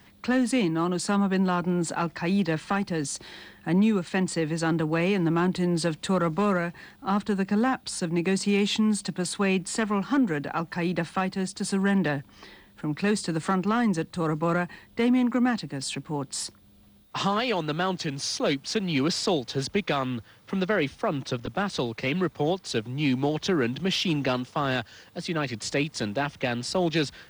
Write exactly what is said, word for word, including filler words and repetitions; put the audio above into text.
close in on Osama bin Laden's Al-Qaeda fighters. A new offensive is underway in the mountains of Tora Bora after the collapse of negotiations to persuade several hundred Al-Qaeda fighters to surrender. From close to the front lines at Tora Bora, Damien Grammaticus reports. High on the mountain slopes, a new assault has begun. From the very front of the battle came reports of new mortar and machine gun fire as United States and Afghan soldiers